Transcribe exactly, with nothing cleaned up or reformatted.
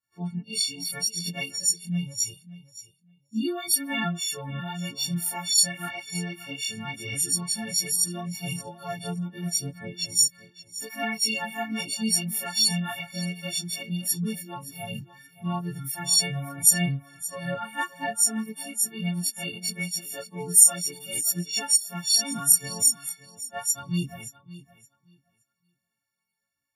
You want to know short nonfiction slash semi-accurate fiction ideas as alternatives to long tail or high mobility approaches. The clarity I have made using slash semi-accurate fiction techniques with long tail, rather than slash semi on its own, although I have heard some of the kids being able to play integrated football with sighted kids with just slash semi skills. That's not me though.